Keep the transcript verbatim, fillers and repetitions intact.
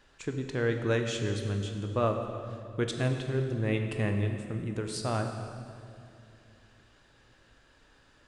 Tributary glaciers mentioned above, which entered the main canyon from either side.